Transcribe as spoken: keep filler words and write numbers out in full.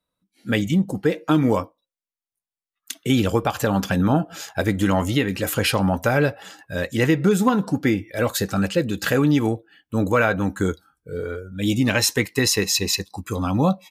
Maïdine coupait un mois. Et il repartait à l'entraînement avec de l'envie, avec de la fraîcheur mentale. Euh, il avait besoin de couper, alors que c'est un athlète de très haut niveau. Donc voilà, donc euh, euh, Maïdine respectait ces, ces, cette coupure d'un mois.